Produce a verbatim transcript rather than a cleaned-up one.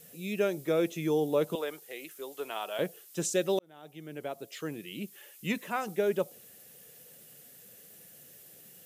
You don't go to your local M P, Phil Donato, to settle an argument about the Trinity. You can't go to